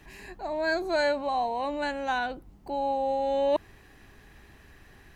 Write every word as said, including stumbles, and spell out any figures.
ไม่เคยบอกว่ามันรักกู